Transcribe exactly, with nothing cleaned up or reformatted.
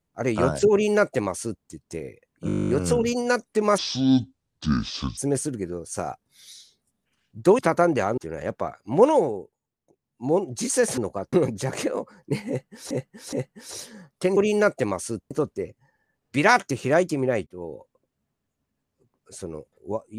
あれ、四つ折りになってますって言って、四つ折りになってますって説明するけどさ、どういう畳んであるっていうのは、やっぱ、物を、も実際するのか、ジャケをね、てんこりになってますってとって、ビラって開いてみないと、その、わ